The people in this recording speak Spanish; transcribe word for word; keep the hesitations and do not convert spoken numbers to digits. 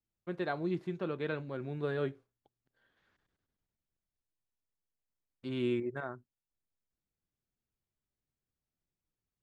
Realmente era muy distinto a lo que era el, el mundo de hoy. Y nada,